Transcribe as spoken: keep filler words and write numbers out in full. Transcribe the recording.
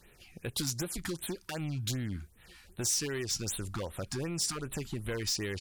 It was difficult to undo the seriousness of golf. I then started taking it very seriously.